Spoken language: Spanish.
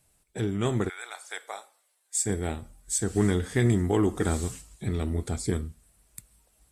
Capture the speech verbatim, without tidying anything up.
El nombre de la cepa se da según el gen involucrado en la mutación.